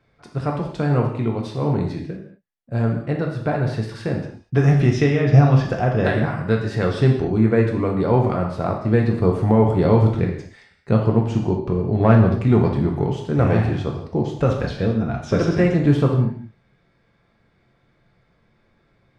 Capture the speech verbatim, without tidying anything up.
Er gaat toch twee komma vijf kilowatt stroom in zitten. Um, en dat is bijna zestig cent. Dat heb je serieus helemaal zitten uitrekenen? Nou ja, dat is heel simpel. Je weet hoe lang die oven aanstaat. Je weet hoeveel vermogen je overtrekt. Je kan gewoon opzoeken op uh, online wat een kilowattuur kost. En dan ja. weet je dus wat het kost. Dat is best veel inderdaad. Maar dat betekent dus dat een